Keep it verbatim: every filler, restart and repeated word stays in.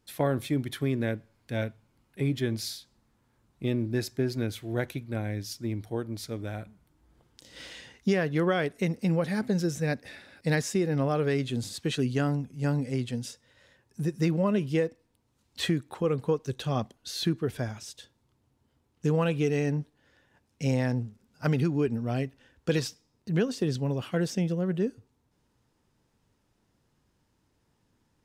it's far and few in between that that agents in this business recognize the importance of that. Yeah, you're right. And and what happens is that, and I see it in a lot of agents, especially young young agents, that they want to get to quote unquote the top super fast. They want to get in, and I mean, who wouldn't, right? But it's real estate is one of the hardest things you'll ever do.